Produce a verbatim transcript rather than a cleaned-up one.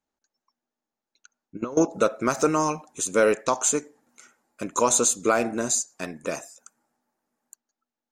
Note that methanol is very toxic and causes blindness and death.